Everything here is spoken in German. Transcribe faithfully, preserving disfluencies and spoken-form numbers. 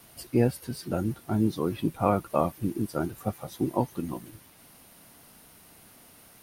als erstes Land einen solchen Paragraphen in seine Verfassung aufgenommen?